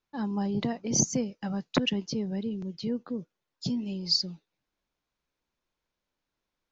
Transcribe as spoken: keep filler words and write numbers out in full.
amayira ese abaturage bari mu gihugu cy intizo